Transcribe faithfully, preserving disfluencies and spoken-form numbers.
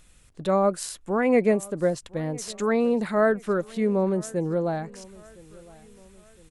The dog sprang against the breastband, strained hard for a few moments, then relaxed.